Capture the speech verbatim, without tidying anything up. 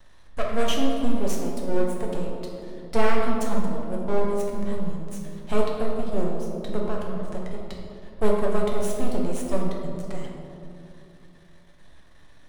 But rushing feverishly towards the gate, down he tumbled with all his companions, head over heels, to the bottom of the pit, where Corvetto speedily stoned him to death.